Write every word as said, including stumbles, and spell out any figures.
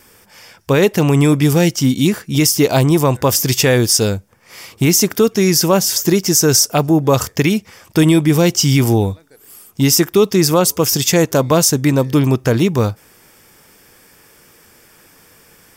Поэтому не убивайте их, если они вам повстречаются. Если кто-то из вас встретится с Абу Бахтри, то не убивайте его. Если кто-то из вас повстречает Аббаса бин Абдуль-Мутталиба,